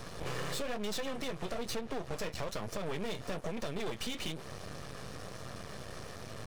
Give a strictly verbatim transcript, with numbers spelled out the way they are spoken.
虽然民生用电不到一千度不在调涨范围内，但国民党立委批评。